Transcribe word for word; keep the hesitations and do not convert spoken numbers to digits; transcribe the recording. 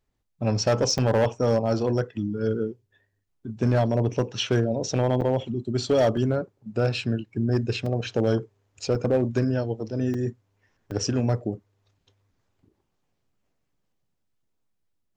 انا من ساعه اصلا ما روحت انا عايز اقول لك ال- الدنيا عماله بتلطش فيا. انا اصلا وانا مروح الاتوبيس وقع بينا دهش من كميه دشمله مش طبيعيه. ساعتها بقى والدنيا واخداني ايه، غسيل ومكوى.